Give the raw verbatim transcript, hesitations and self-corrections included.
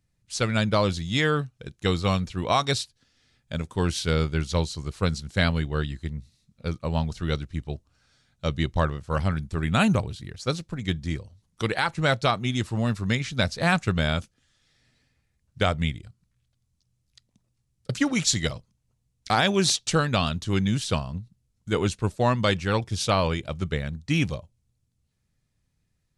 seventy-nine dollars a year. It goes on through August. And, of course, uh, there's also the friends and family where you can, uh, along with three other people, uh, be a part of it for one hundred thirty-nine dollars a year. So that's a pretty good deal. Go to aftermath dot media for more information. That's aftermath dot media. A few weeks ago, I was turned on to a new song that was performed by Gerald Casale of the band Devo.